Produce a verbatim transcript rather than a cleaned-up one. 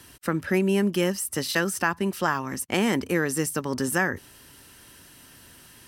From premium gifts to show-stopping flowers and irresistible dessert,